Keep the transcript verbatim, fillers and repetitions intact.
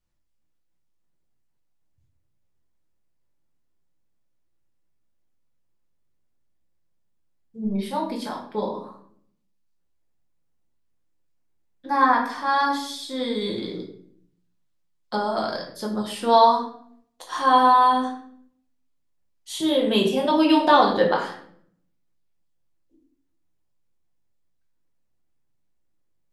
女生比较多。那他是呃，怎么说？他是每天都会用到的，对吧？